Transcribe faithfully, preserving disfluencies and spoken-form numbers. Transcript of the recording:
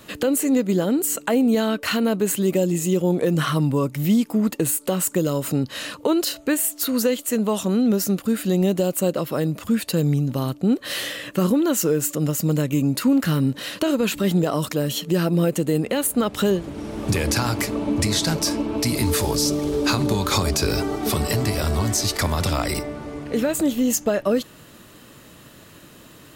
Dann ziehen wir Bilanz. Ein Jahr Cannabis-Legalisierung in Hamburg. Wie gut ist das gelaufen? Und bis zu sechzehn Wochen müssen Prüflinge derzeit auf einen Prüftermin warten. Warum das so ist und was man dagegen tun kann, darüber sprechen wir auch gleich. Wir haben heute den ersten April. Der Tag, die Stadt, die Infos. Hamburg heute von N D R neunzig Komma drei. Ich weiß nicht, wie es bei euch